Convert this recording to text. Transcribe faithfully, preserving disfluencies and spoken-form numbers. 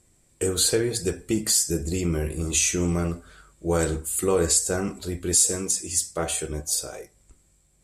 Eusebius depicts the dreamer in Schumann while Florestan represents his passionate side.